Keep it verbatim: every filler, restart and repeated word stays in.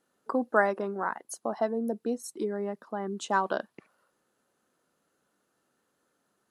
Bragging rights for having the best area clam chowder.